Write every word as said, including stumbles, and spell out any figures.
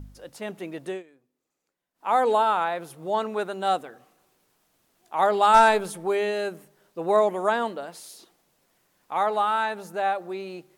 attempting to do. Our lives one with another, our lives with the world around us, our lives that we